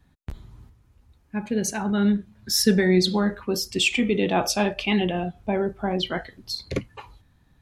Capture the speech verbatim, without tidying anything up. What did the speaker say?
After this album, Siberry's work was distributed outside of Canada by Reprise Records.